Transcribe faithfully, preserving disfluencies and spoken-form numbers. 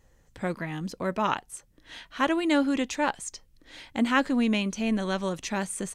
programs, or bots? How do we know who to trust? And how can we maintain the level of trust